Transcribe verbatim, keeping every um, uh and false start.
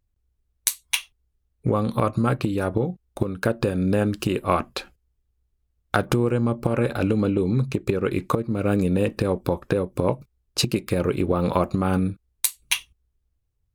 Wang ot ma kiyabo kun katen nen ki ot. Ature ma pote alum alum kipito i koc ma rangine te opok te opok ci kiketo i wang ot man.